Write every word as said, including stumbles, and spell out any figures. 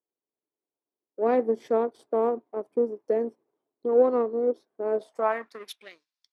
Why the shark stopped after the tenth, no one on Earth has tried to explain.